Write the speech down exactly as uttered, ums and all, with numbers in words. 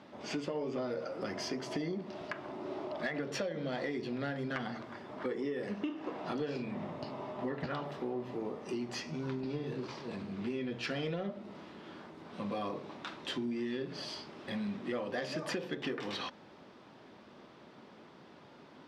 Since I was uh, like sixteen, I ain't gonna tell you my age, I'm ninety-nine, but yeah, I've been working out for for eighteen years and being a trainer about two years, and yo, that certificate was